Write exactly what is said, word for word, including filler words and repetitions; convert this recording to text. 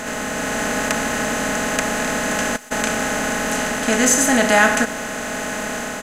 Okay, this is an adapter